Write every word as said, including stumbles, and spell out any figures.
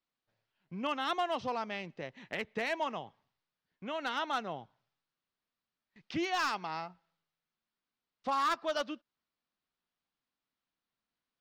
Non amano solamente e temono. Non amano. Chi ama fa acqua da tutti.